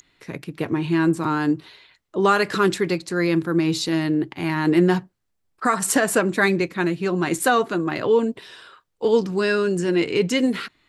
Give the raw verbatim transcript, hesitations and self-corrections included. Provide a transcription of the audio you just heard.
I could get my hands on. A lot of contradictory information. And in the process, I'm trying to kind of heal myself and my own old wounds. And it, it didn't